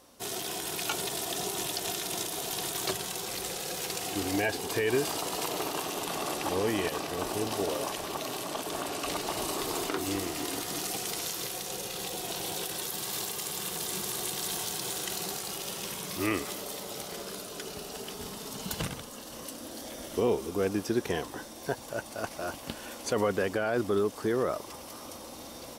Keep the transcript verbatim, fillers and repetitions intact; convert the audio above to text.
Do the mashed potatoes. Oh yeah, throw it to the boil. Mm. Mm. Whoa, look what I did to the camera. Sorry about that, guys, but it'll clear up.